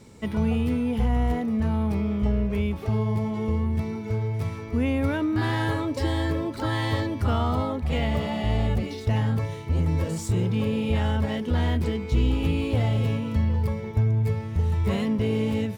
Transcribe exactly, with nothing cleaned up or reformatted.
that we had known before. We're a mountain clan called Cabbage Town in the city of Atlanta, G A. And if